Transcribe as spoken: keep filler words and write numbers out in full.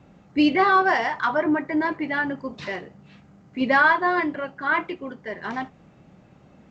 பிதாவ அவர் மட்டும்தான் பிதான்னு கூப்பிட்டாரு. பிதாதான்ற காட்டி கொடுத்தாரு. ஆனா